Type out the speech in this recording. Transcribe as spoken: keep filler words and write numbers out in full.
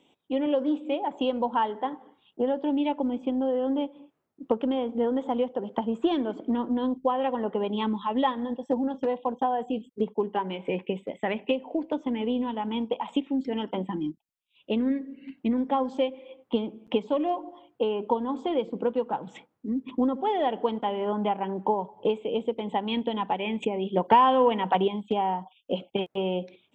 Y uno lo dice así en voz alta, y el otro mira como diciendo, ¿de dónde, por qué me, de dónde salió esto que estás diciendo? No, no encuadra con lo que veníamos hablando, entonces uno se ve forzado a decir, discúlpame, es que, ¿sabes qué? Justo se me vino a la mente, así funciona el pensamiento. En un, en un cauce que, que solo eh, conoce de su propio cauce. Uno puede dar cuenta de dónde arrancó ese, ese pensamiento en apariencia dislocado o en apariencia este,